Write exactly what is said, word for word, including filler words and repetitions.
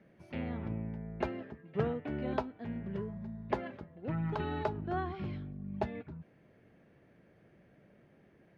Broken and blue, walking by.